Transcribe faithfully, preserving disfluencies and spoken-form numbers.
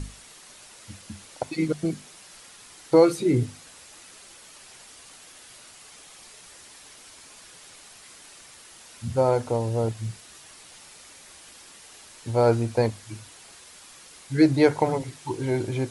Oui, oui. Toi aussi. D'accord, vas-y. Vas-y, t'inquiète. Je vais te dire comment je- je- j'ai